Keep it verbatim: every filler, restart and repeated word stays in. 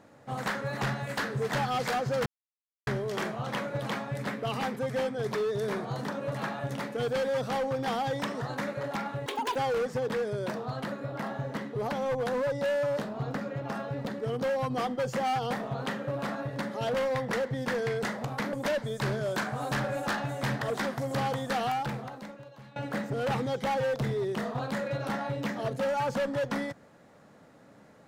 بحنت جمدي تدري خوناي توسد وهو هي قلبهم عم بسا حالهم كبيدة كبيدة أشوف الواردة سرحنا كايدي أبتر عشان نبي